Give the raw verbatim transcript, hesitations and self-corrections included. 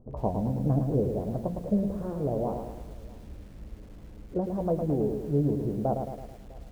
ของนางเอกอะมันต้องพุ่งพลาดแล้วอะแล้วทำไมอยู่อยู่ถึงแบบ